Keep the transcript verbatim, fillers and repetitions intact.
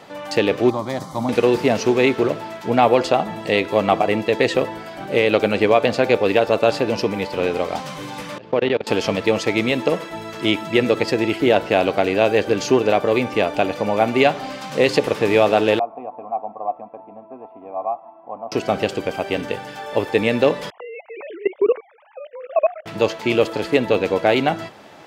Se le pudo ver cómo introducía en su vehículo una bolsa eh, con aparente peso, eh, lo que nos llevó a pensar que podría tratarse de un suministro de droga. Es por ello que se le sometió a un seguimiento y, viendo que se dirigía hacia localidades del sur de la provincia, tales como Gandía, eh, se procedió a darle el alto y hacer una comprobación pertinente de si llevaba o no sustancia estupefaciente, obteniendo dos kilos trescientos de cocaína